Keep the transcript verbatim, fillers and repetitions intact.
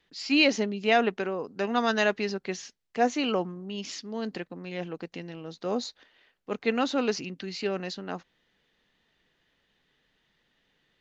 Sí es envidiable, pero de alguna manera pienso que es casi lo mismo, entre comillas, lo que tienen los dos, porque no solo es intuición, es una